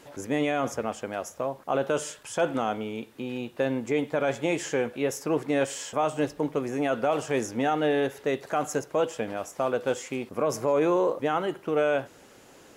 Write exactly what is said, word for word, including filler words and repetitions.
zmieniające nasze miasto, ale też przed nami i ten dzień teraźniejszy jest również ważny z punktu widzenia dalszej zmiany w tej tkance społecznej miasta, ale też i w rozwoju zmiany, które